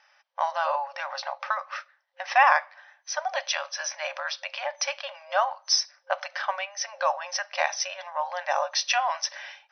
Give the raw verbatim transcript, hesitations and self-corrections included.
although there was no proof. In fact, some of the Joneses' neighbors began taking notes of the comings and goings of Cassie and Roland Alex Jones,